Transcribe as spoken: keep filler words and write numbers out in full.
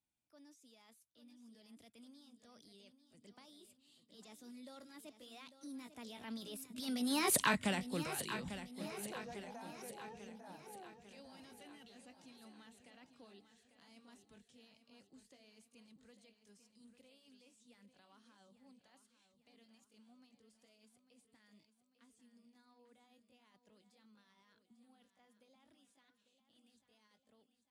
conocidas en el mundo del entretenimiento y de, pues, del país. Ellas son Lorna Cepeda y Natalia Ramírez. Bienvenidas a Caracol Radio. A Caracol Radio. A Caracol Radio. Qué bueno tenerlas aquí en Lo Más Caracol. Además, porque eh, ustedes tienen proyectos increíbles y han trabajado juntas, pero en este momento ustedes están haciendo una obra de teatro llamada Muertas de la Risa en el Teatro